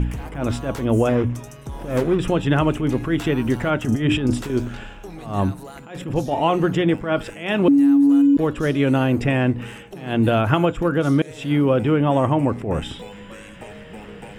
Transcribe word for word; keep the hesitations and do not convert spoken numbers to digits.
kind of stepping away. So we just want you to know how much we've appreciated your contributions to um, high school football on Virginia Preps and with Sports Radio nine ten, and uh, how much we're going to miss you uh, doing all our homework for us.